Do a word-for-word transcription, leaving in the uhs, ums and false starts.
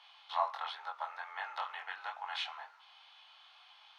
altres independentment del nivell de coneixement.